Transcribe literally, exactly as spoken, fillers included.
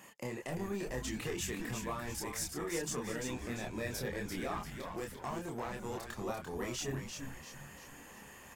And Emory Education combines experiential learning in Atlanta and beyond with unrivaled collaboration,